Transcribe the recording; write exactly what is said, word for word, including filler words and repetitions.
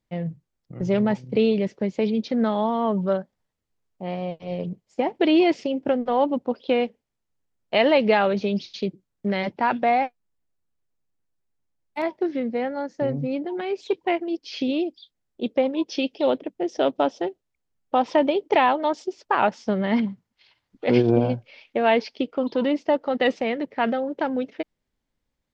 fazer umas Uhum. trilhas, conhecer gente nova, é, se abrir assim para o novo, porque é legal a gente, né, tá aberto, viver a nossa Sim. vida, mas te permitir e permitir que outra pessoa possa, possa adentrar o nosso espaço, né? Pois Porque é. eu acho que com tudo isso que está acontecendo, cada um está muito